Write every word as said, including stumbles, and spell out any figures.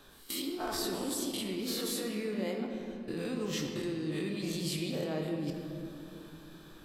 Film seront situés sur ce lieu même, euh, deux mille dix-huit à deux mille